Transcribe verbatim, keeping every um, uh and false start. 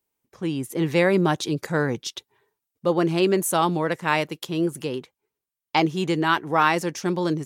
pleased and very much encouraged. But when Haman saw Mordecai at the king's gate, and he did not rise or tremble in his